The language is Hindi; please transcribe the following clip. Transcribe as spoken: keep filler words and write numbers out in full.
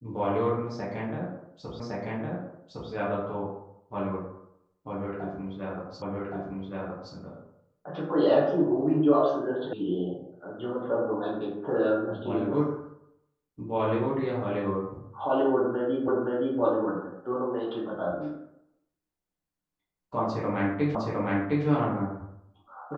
बॉलीवुड में सेकंड है। सबसे ज़्यादा तो हॉलीवुड हॉलीवुड की फ़िल्म मुझे ज़्यादा पसंद है। अच्छा, कोई ऐसी मूवी जो आप सजेस्ट किए, जो मतलब रोमांटिक थ्रिलर मिस्ट्री हो? बॉलीवुड बॉलीवुड या हॉलीवुड? हॉलीवुड में भी बॉलीवुड में, दोनों में एक ही बता दीजिए। कौन सी रोमांटिक रोमांटिक जॉनर में?